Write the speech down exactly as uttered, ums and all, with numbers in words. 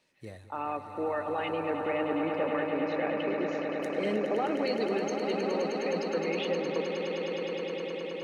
Yeah. Uh, for aligning their brand and retail marketing strategies. In a lot of ways, it was digital transformation.